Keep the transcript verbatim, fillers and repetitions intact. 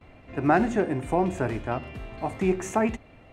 The manager informed Sarita of the exciting